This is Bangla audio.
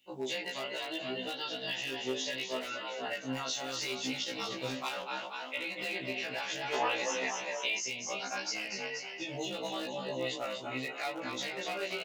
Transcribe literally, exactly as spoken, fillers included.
তো বুঝাইতে পারবে যে মুক্তা যতদিন আসলে গ্রুপ স্টাডি করা মানে তুমি আসলে এই জিনিসটা ভালো করে পারো এটা কিন্তু এর দীক্ষা দার্শনিক বলে গেছে এই সেম কথাটা যে তুমি বুঝবে কোন কোন জিনিস পারো তুমি যে কাউকে বুঝাইতে পারবে যে